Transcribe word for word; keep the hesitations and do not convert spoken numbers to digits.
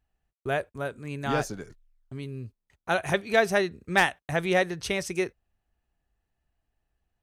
Let let me not. Yes, it is. I mean, have you guys had Matt? Have you had the chance to get